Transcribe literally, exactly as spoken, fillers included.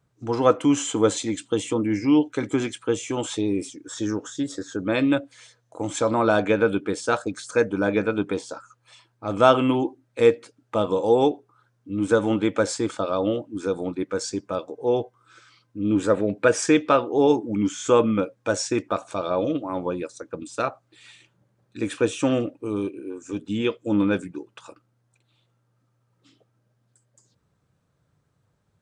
Bonjour à tous, voici l'expression du jour. Quelques expressions ces, ces jours-ci, ces semaines, concernant la Haggadah de Pessah, extraite de la Haggadah de Pessah. Avarnu et Paro, nous avons dépassé Pharaon, nous avons dépassé Paro, nous avons passé Paro, ou nous sommes passés par Pharaon, hein, on va dire ça comme ça. L'expression euh, veut dire on en a vu d'autres.